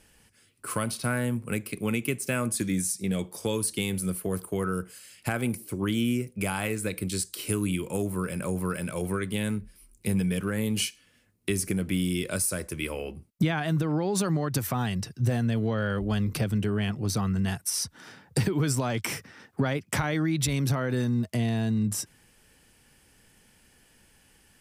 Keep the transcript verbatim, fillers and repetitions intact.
Crunch time, when it when it gets down to these, you know, close games in the fourth quarter, having three guys that can just kill you over and over and over again in the mid-range is going to be a sight to behold. Yeah, and the roles are more defined than they were when Kevin Durant was on the Nets. It was like, right, Kyrie, James Harden, and